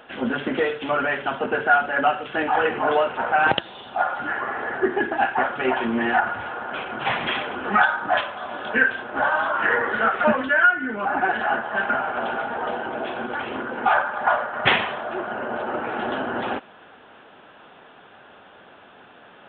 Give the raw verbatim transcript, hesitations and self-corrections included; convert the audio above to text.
Well, just in case for motivation, I'll put this out there about the same place as it was for Pat. I've got faith in you, man. Oh, now you are.